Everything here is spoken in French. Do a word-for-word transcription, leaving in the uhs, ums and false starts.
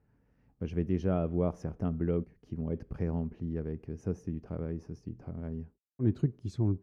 je vais déjà avoir certains blocs qui vont être pré-remplis avec ça, c'est du travail, ça, c'est du travail. Les trucs qui sont